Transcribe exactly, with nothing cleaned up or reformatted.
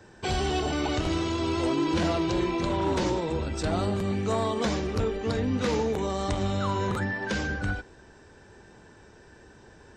Chẳng có lòng lực lên đâu